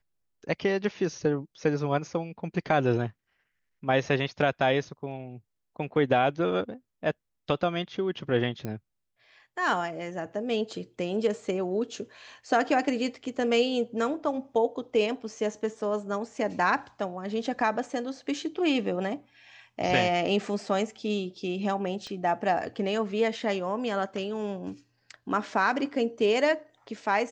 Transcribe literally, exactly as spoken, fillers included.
É que é difícil, ser- seres humanos são complicados, né? Mas se a gente tratar isso com, com cuidado, é totalmente útil pra gente, né? Não, é exatamente, tende a ser útil. Só que eu acredito que também não tão pouco tempo, se as pessoas não se adaptam, a gente acaba sendo substituível, né? Sim. É, em funções que, que realmente dá para. Que nem eu vi a Xiaomi, ela tem um, uma fábrica inteira que faz